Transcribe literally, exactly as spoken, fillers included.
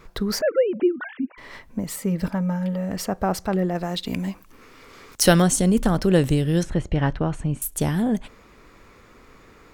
tout ça. Mais c'est vraiment, le, ça passe par le lavage des mains. Tu as mentionné tantôt le virus respiratoire syncytial.